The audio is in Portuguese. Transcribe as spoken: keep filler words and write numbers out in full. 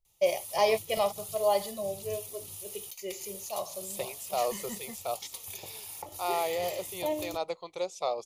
É, aí eu fiquei, nossa, se eu for lá de novo, eu vou, vou ter que dizer sem salsa. Sem salsa, sem salsa. Ah, é, assim, eu não tenho nada contra a salsa.